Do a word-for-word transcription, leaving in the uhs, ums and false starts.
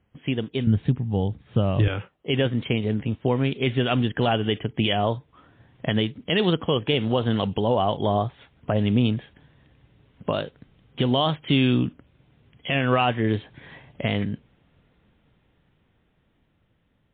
see them in the Super Bowl, so yeah. it doesn't change anything for me. It's just I'm just glad that they took the L, and they and it was a close game. It wasn't a blowout loss by any means, but you lost to Aaron Rodgers, and